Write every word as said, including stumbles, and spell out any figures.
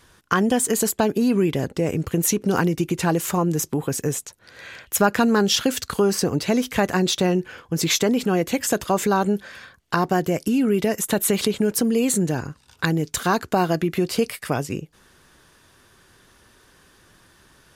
Anders ist es beim E-Reader, der im Prinzip nur eine digitale Form des Buches ist. Zwar kann man Schriftgröße und Helligkeit einstellen und sich ständig neue Texte draufladen, aber der E-Reader ist tatsächlich nur zum Lesen da. Eine tragbare Bibliothek quasi.